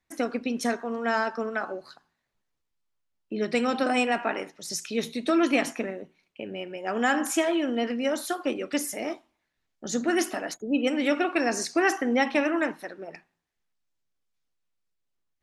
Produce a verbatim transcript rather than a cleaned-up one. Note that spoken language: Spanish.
tengo que pinchar con una, con una aguja. Y lo tengo todo ahí en la pared. Pues es que yo estoy todos los días que me, que me, me da una ansia y un nervioso que yo qué sé. No se puede estar así viviendo. Yo creo que en las escuelas tendría que haber una enfermera.